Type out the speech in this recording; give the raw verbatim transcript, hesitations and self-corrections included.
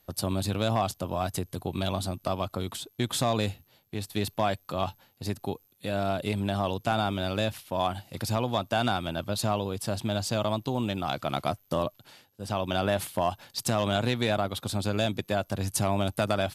Se on myös hirveän haastavaa, että sitten kun meillä on sanotaan vaikka yksi, yksi sali, viisikymmentäviisi paikkaa, ja sitten kun ja ihminen haluaa tänään mennä leffaan, eikä se halua vaan tänään mennä, vaan se haluaa itse asiassa mennä seuraavan tunnin aikana katsoa, että se haluaa mennä leffaan. Sitten se haluaa mennä Rivieraan, koska se on se lempiteatteri, sitten se haluaa mennä tätä leffaa